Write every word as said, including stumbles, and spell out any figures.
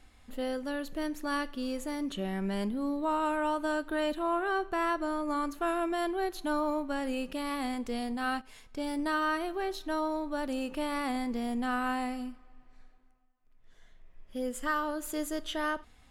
Fiddlers, pimps, lackeys, and chairmen, who are all the great whore of Babylon's vermin, which nobody can deny, deny, which nobody can deny. His house is a trap,